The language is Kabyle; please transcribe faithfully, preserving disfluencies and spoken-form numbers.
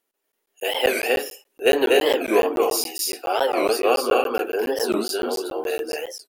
Aḥebḥet d anemmiḥ n uɣmis, yebɣa ad iwet ɣer medden ḥedd uzmaz.